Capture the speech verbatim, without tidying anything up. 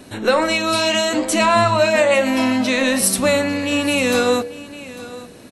Lonely wooden tower and just when you knew